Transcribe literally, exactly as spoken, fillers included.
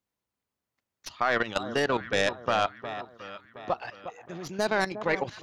tiring a little bit, but but there was never any great